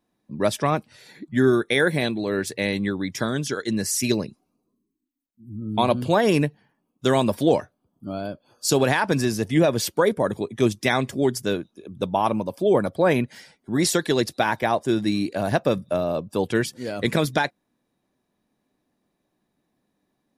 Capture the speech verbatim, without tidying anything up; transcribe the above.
restaurant, your air handlers and your returns are in the ceiling. Mm-hmm. On a plane, they're on the floor. Right. So what happens is if you have a spray particle, it goes down towards the the bottom of the floor in a plane, recirculates back out through the uh, HEPA uh, filters, yeah. and comes back